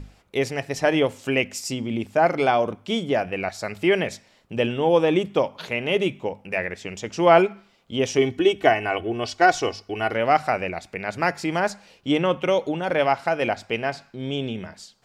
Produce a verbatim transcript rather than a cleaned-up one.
es necesario flexibilizar la horquilla de las sanciones del nuevo delito genérico de agresión sexual, y eso implica en algunos casos una rebaja de las penas máximas y en otro una rebaja de las penas mínimas.